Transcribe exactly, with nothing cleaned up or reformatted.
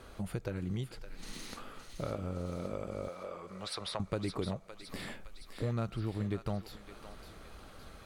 En fait, à la limite, euh, moi ça me semble pas déconnant. On a toujours une détente